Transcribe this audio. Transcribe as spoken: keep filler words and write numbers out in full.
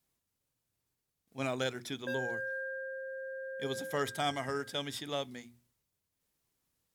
when I led her to the Lord. It was the first time I heard her tell me she loved me.